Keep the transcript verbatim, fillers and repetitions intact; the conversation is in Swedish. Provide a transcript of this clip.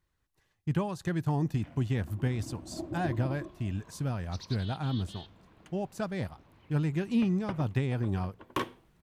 Idag ska vi ta en titt på Jeff Bezos, ägare till Sverigeaktuella Amazon. Och observera, jag lägger inga värderingar